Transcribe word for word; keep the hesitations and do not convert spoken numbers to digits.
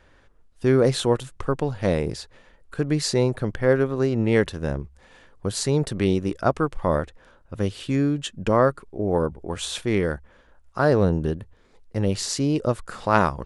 through a sort of purple haze, could be seen comparatively near to them what seemed to be the upper part of a huge dark orb or sphere, islanded in a sea of cloud,